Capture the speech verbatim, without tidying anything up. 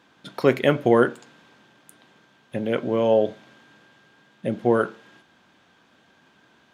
click import, and it will import